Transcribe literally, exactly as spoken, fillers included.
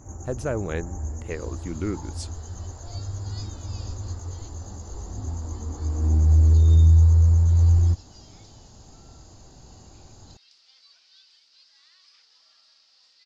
Heads I win, tails you lose.